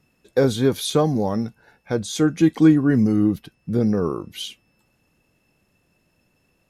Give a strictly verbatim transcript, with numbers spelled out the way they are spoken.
as if someone had surgically removed the nerves.